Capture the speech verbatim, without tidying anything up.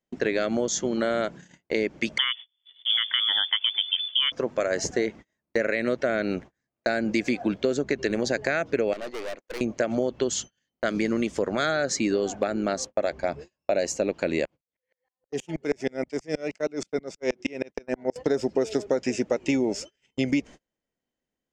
entregamos una eh, pica para este terreno tan, tan dificultoso que tenemos acá, pero van a llegar treinta motos también uniformadas y dos van más para acá, para esta localidad. Es impresionante, señor alcalde, usted no se detiene, tenemos presupuestos participativos. Invito